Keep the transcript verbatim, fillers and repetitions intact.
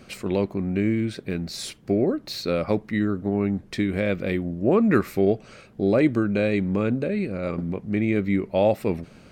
for local news and sports. Uh, hope you're going to have a wonderful Labor Day Monday. Um, many of you off of